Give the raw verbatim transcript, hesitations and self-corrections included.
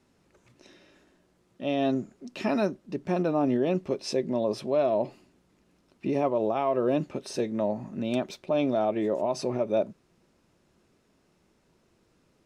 And kind of dependent on your input signal as well. If you have a louder input signal and the amp's playing louder, you'll also have that